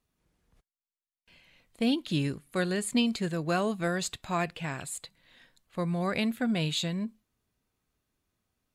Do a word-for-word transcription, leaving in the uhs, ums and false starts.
Thank you for listening to the Well-Versed podcast. For more information,